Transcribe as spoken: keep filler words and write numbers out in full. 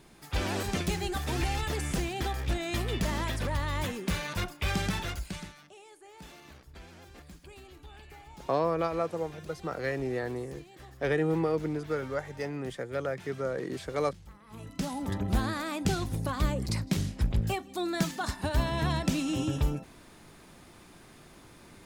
آه، لأ، لأ طبعًا باحب أسمع أغاني، يعني أغاني مهمة أوي بالنسبة للواحد يعني إنه يشغّلها كده يشغّلها